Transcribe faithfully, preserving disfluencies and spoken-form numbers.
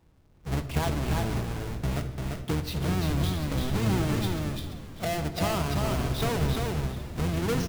vocabulary gets used all the time. So, so when you listen